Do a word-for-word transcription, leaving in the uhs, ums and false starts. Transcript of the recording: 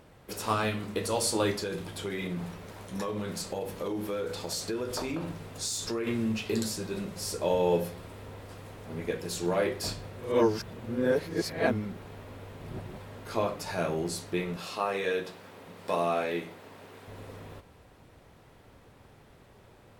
Time, it's oscillated between moments of overt hostility, strange incidents of, let me get this right, um, cartels being hired by